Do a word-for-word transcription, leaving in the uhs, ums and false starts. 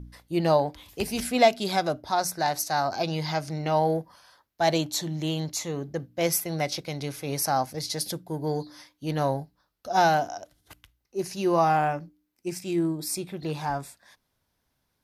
You know, if you feel like you have a past lifestyle and you have nobody to lean to, the best thing that you can do for yourself is just to Google, you know, uh, if you are, if you secretly have